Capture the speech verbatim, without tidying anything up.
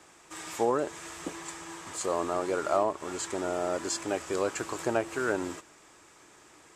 for it. So now we got it out. We're just gonna disconnect the electrical connector and